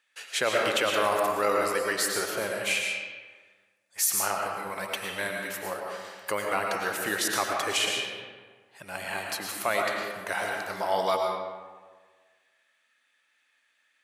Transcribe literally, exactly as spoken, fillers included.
shoving each other off the road as they raced to the finish. They smiled at me when I came in before going back to their fierce competition, and I had to fight and gather them all up.